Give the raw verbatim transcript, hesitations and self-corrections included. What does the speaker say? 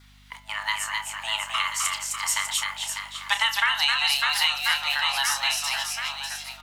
you know, that's that's the advanced essentially. But that's really using the listening